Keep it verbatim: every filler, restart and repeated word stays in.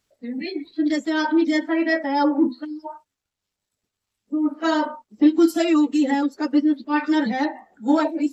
जैसे आदमी जैसा ही रहता है उसका उसका बिल्कुल सही होगी है, उसका बिजनेस पार्टनर है वो इस